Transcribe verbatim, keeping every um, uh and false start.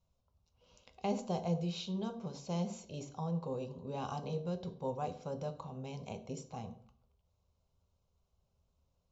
as the additional process is ongoing we are unable to provide further comment at this time